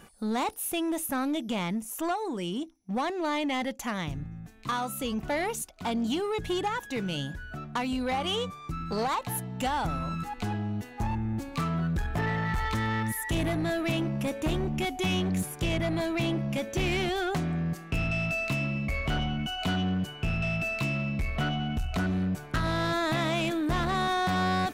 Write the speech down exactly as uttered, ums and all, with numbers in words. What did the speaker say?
Let's sing the song again slowly, one line at a time. I'll sing first and you repeat after me. Are you ready? Let's go! Skidamarinka-dink-a-dink, skidamarinka-doo. I love